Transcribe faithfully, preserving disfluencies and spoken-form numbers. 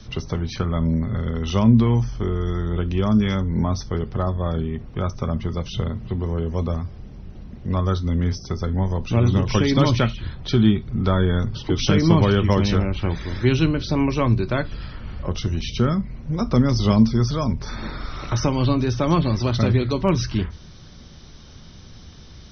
przedstawicielem rządu w regionie, ma swoje prawa i ja staram się zawsze, żeby wojewoda należne miejsce zajmował przy różnych okolicznościach, czyli daje pierwszeństwo wojewodzie. Wierzymy w samorządy, tak? Oczywiście, natomiast rząd jest rząd. A samorząd jest samorząd, zwłaszcza tak. Wielkopolski.